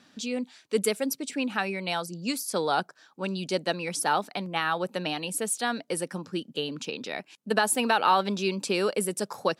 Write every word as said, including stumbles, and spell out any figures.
June, the difference between how your nails used to look when you did them yourself and now with the Mani system is a complete game changer. The best thing about Olive and June too is it's a quick